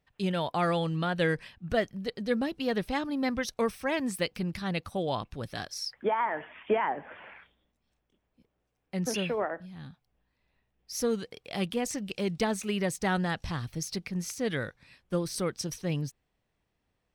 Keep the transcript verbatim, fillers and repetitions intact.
you know, our own mother, but th- there might be other family members or friends that can kind of co-op with us. Yes, yes. And For so, sure. Yeah. So th- I guess it, it does lead us down that path, is to consider those sorts of things.